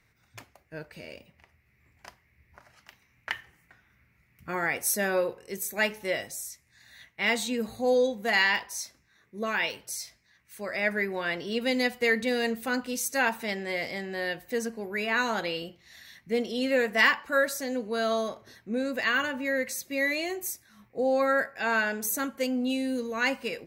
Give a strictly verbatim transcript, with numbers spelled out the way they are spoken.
Okay. All right, so it's like this. As you hold that light for everyone, even if they're doing funky stuff in the in the physical reality, then either that person will move out of your experience, or um, something new like it